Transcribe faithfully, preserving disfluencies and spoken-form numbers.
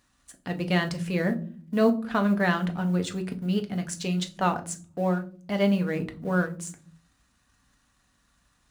I began to fear, no common ground on which we could meet and exchange thoughts, or, at any rate, words.